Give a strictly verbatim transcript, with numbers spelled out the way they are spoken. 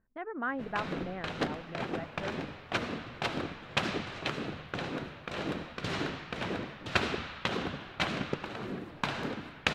Never mind about the man, growled Ned Redford.